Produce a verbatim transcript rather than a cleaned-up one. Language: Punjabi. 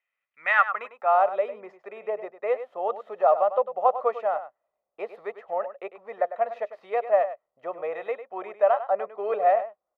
ਮੈਂ ਆਪਣੀ ਕਾਰ ਲਈ ਮਿਸਤਰੀ ਦੇ ਦਿੱਤੇ ਸੋਧ ਸੁਝਾਵਾਂ ਤੋਂ ਬਹੁਤ ਖੁਸ਼ ਹਾਂ। ਇਸ ਵਿੱਚ ਹੁਣ ਇੱਕ ਵਿਲੱਖਣ ਸ਼ਖਸੀਅਤ ਹੈ ਜੋ ਮੇਰੇ ਲਈ ਪੂਰੀ ਤਰ੍ਹਾਂ ਅਨੁਕੂਲ ਹੈ।